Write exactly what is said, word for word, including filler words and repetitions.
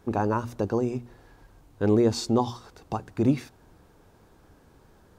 gang af de glee, en lees nacht bad grief.